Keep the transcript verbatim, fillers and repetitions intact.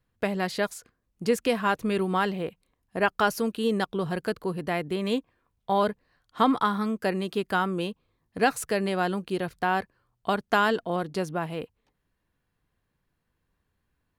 پہلا شخص جس کے ہاتھ میں رومال ہے رقاصوں کی نقل و حرکت کو ہدایت دینے اور ہم آہنگ کرنے کے کام میں رقص کرنے والوں کی رفتار اور تال اور جذبہ ہے ۔